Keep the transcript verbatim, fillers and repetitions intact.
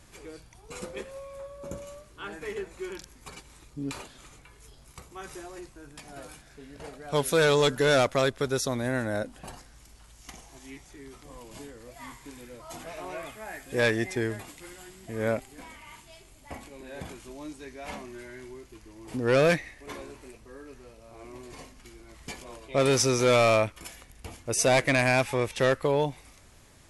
Good. I say it's good. My belly says it's good. Right, so you're gonna grab Hopefully it'll look good. I'll probably put this on the internet. On YouTube. Oh, here. YouTube it up. Oh, that's right. Yeah, YouTube. Yeah. Yeah, because the ones they got on there ain't worth it going. Really? What about looking at the bird or the, uh, I don't know. Oh, this is uh, a sack and a half of charcoal.